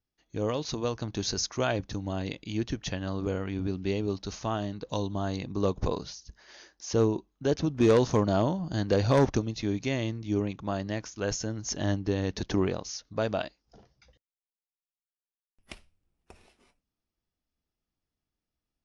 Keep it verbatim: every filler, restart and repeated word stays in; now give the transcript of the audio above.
You're also welcome to subscribe to my YouTube channel, where you will be able to find all my blog posts. So that would be all for now, and I hope to meet you again during my next lessons and uh, tutorials. Bye bye.